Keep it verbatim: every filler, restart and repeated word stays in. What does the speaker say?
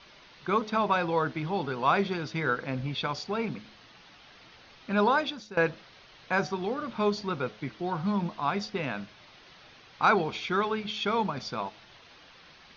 Go tell thy Lord, behold, Elijah is here, and he shall slay me. And Elijah said, As the Lord of hosts liveth, before whom I stand, I will surely show myself